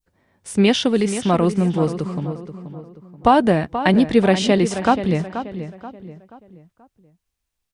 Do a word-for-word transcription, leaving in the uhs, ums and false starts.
смешивались с морозным воздухом. Падая, они превращались в капли,